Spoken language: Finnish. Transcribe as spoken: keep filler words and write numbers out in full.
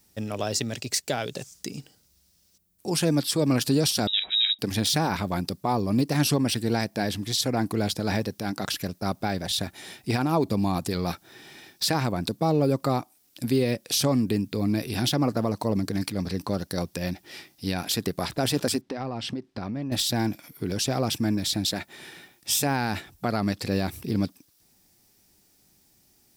lennolla esimerkiksi käytettiin. Useimmat suomalaiset on jossain tämmöisen säähavaintopallon. Niitähän Suomessakin lähetään, esimerkiksi Sodankylästä lähetetään kaksi kertaa päivässä ihan automaatilla. Säähavaintopallo, joka vie sondin tuonne ihan samalla tavalla kolmenkymmenen kilometrin korkeuteen ja se tipahtaa sieltä sitten alas mittaa mennessään, ylös ja alas mennessänsä sääparametreja ilma